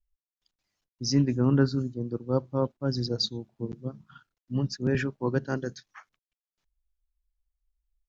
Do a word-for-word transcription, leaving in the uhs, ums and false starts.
Izindi gahunda z'urugendo rwa Papa zizasubukurwa ku munsi w'ejo kuwa Gatandatu